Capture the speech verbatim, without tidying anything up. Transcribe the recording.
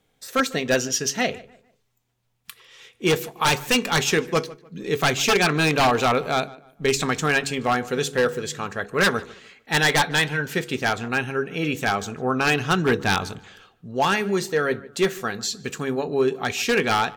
The first thing it does is it says, hey, if I think I should have, if I should have got a million dollars out of, uh, based on my twenty nineteen volume for this pair, for this contract, whatever, and I got nine hundred fifty thousand, or nine hundred eighty thousand, or nine hundred thousand, why was there a difference between what I should have got